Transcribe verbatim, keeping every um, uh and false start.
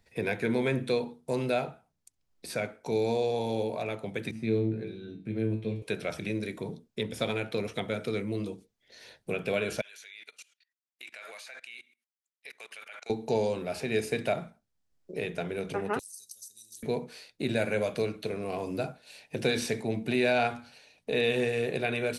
En aquel momento, Honda sacó a la competición el primer motor tetracilíndrico y empezó a ganar todos los campeonatos del mundo durante varios años seguidos. Y Kawasaki eh, contraatacó con la serie Z, eh, también otro motor Ajá. tetracilíndrico, y le arrebató el trono a Honda. Entonces se cumplía eh, el aniversario